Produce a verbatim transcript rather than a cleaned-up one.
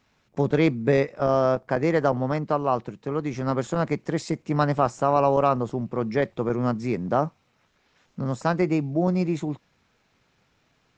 potrebbe uh, cadere da un momento all'altro. Te lo dice una persona che tre settimane fa stava lavorando su un progetto per un'azienda, nonostante dei buoni risultati